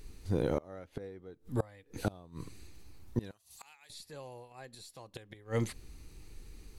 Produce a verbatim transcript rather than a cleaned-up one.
R F A, but right. Um, you know, I still, I just thought there'd be room for